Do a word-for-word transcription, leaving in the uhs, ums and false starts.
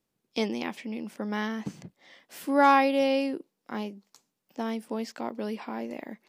in the afternoon for math. Friday, I my voice got really high there.